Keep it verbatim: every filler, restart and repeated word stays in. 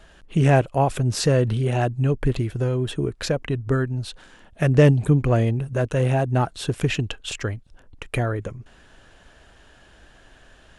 He had often said he had no pity for those who accepted burdens and then complained that they had not sufficient strength to carry them.